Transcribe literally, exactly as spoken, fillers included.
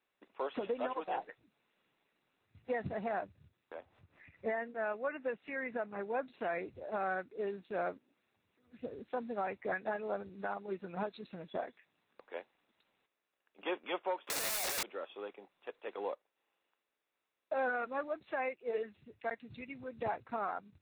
First, so they know about it. Yes, I have. Okay. And uh, one of the series on my website uh, is uh, something like uh, nine eleven Anomalies and the Hutchison Effect. Okay. Give give folks the web address so they can t- take a look. Uh, my website is d r judy wood dot com,